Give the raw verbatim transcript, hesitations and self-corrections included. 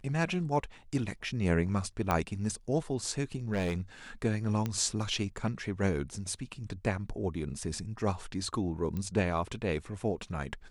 Imagine what electioneering must be like in this awful soaking rain, going along slushy country roads and speaking to damp audiences in draughty schoolrooms day after day for a fortnight.